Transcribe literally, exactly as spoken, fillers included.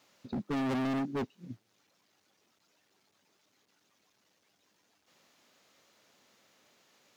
to bring them in with you.